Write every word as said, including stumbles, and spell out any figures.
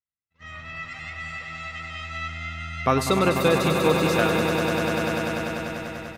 By the summer of thirteen forty-seven,